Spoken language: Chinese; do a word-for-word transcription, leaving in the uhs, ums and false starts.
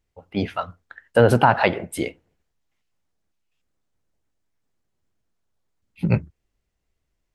地方，真的是大开眼界。